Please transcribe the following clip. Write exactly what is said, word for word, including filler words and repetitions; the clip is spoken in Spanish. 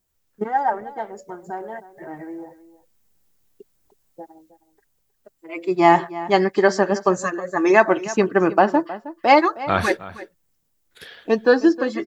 Yo era la única responsable de la bebida. Que ya, ya no quiero ser responsable de esa amiga porque siempre me pasa, pero Ay, bueno, ay. Entonces pues yo,